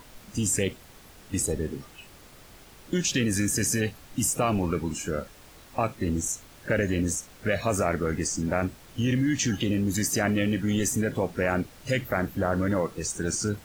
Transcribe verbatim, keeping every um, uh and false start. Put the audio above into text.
değilsek bir sebebi var. Üç denizin sesi İstanbul'da buluşuyor. Akdeniz, Karadeniz ve Hazar bölgesinden yirmi üç ülkenin müzisyenlerini bünyesinde toplayan Tekfen Filarmoni Orkestrası